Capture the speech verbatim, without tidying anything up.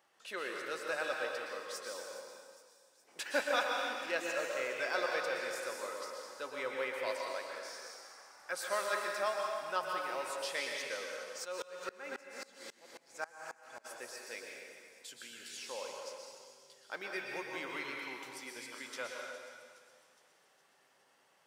Curious, does the elevator work still? Yes, okay, the elevator at least still works, though we are way faster like this. As far as I can tell, nothing else changed though, so it remains a mystery what exactly caused this thing to be destroyed. I mean, it would be really cool to see this creature